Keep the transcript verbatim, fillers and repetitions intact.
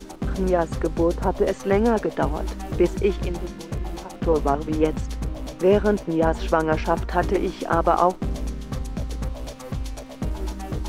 Mias Geburt hatte es länger gedauert, bis ich in dem Faktor war wie jetzt. Während Mias Schwangerschaft hatte ich aber auch